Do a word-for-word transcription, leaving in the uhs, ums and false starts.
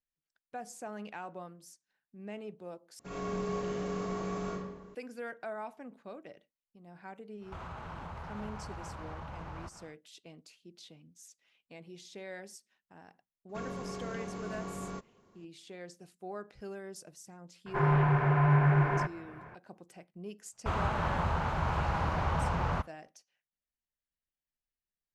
best-selling albums, many books, things that are, are often quoted. You know, how did he come into this work and research and teachings? And he shares uh, wonderful stories with us. He shares the four pillars of sound healing, do a couple techniques together that